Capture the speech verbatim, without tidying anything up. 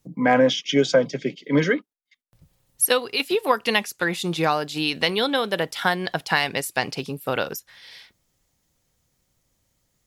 manage geoscientific imagery. So if you've worked in exploration geology, then you'll know that a ton of time is spent taking photos.